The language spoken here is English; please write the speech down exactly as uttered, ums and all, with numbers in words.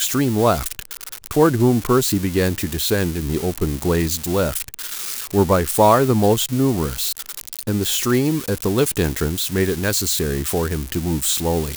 extreme left, toward whom Percy began to descend in the open glazed lift, were by far the most numerous, and the stream at the lift entrance made it necessary for him to move slowly.